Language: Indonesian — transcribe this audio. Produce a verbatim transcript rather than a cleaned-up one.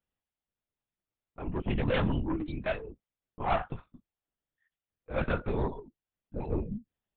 Kampusnya juga yang menggulingkan suatu satu